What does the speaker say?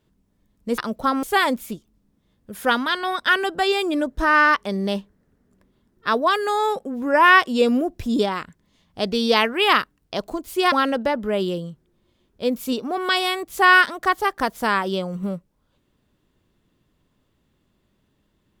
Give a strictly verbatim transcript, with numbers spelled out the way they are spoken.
Ne nkwamsanti, mframa no ano bɛyɛ nwunu paa nnɛ. Awɔ no wura yɛn mu pii a, ɛde yare a ɛko tia wɔn ano bɛbrɛ yɛn. Enti momma yɛnta nkatakata yɛn ho.